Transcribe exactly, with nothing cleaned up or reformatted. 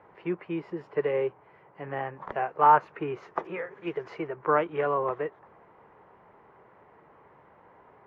few pieces today, and then that last piece here, you can see the bright yellow of it.